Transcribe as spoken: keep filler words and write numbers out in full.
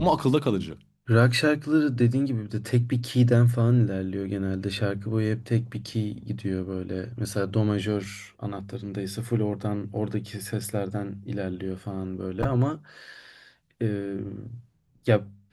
Ama akılda kalıcı. Rock şarkıları dediğin gibi bir de tek bir key'den falan ilerliyor genelde. Şarkı boyu hep tek bir key gidiyor böyle. Mesela do majör anahtarındaysa full oradan oradaki seslerden ilerliyor falan böyle ama e, ya